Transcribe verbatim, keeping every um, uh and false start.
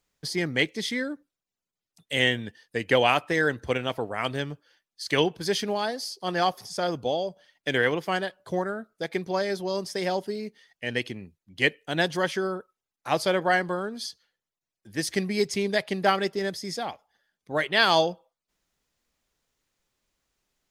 see him make this year, and they go out there and put enough around him skill position wise on the offensive side of the ball, and they're able to find that corner that can play as well and stay healthy, and they can get an edge rusher outside of Brian Burns, this can be a team that can dominate the N F C South. But right now,